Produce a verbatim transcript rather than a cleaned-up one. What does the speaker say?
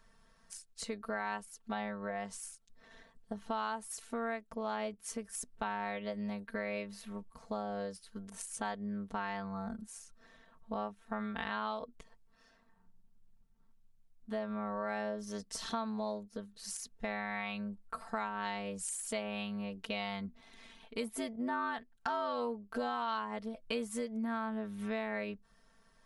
to grasp my wrist. The phosphoric lights expired and the graves were closed with sudden violence, while from out them arose a tumult of despairing cries, saying again, "Is it not, oh God, is it not a very